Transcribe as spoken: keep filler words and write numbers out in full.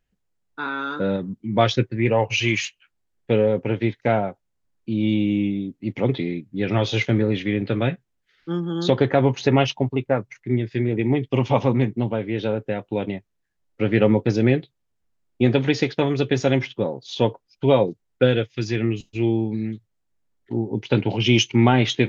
Ah, Uh, basta pedir ao registro para, para vir cá e, e pronto, e, e as nossas famílias virem também. Só uhum. que acaba por ser mais complicado, porque a minha família muito provavelmente não vai viajar até à Polónia para vir ao meu casamento, e então por isso é que estávamos a pensar em Portugal. Só que Portugal, para fazermos o, o, o, portanto, o registro mais ter